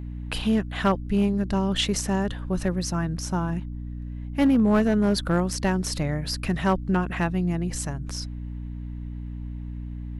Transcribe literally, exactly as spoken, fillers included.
"Can't help being a doll," she said, with a resigned sigh, "any more than those girls downstairs can help not having any sense."